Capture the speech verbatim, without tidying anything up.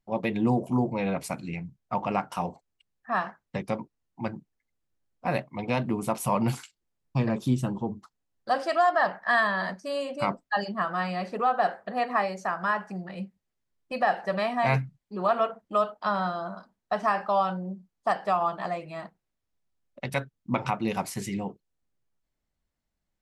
ว่าเป็นลูกลูกในระดับสัตว์เลี้ยงเอาก็รักเขาค่ะแต่ก็มันอะไรมันก็ดูซับซ้อนนะไฮรักีสังคมแล้วคิดว่าแบบอ่าที่คที่รับการินถามมาเนี่ยคิดว่าแบบประเทศไทยสามารถจริงไหมที่แบบจะไม่ให้นะหรือว่าลดลดเอ่อประชากรสัตว์จรอะไรเงี้ยแล้วก็บังคับเลยครับเซซิโล